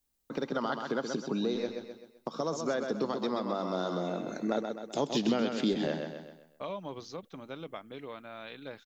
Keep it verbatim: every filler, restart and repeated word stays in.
كده كده معاك في نفس الكليه، فخلاص بقى انت الدفعه دي ما ما ما ما, ما, ما تحطش دماغك فيها يعني. اه ما بالظبط، ما ده اللي بعمله انا، ايه اللي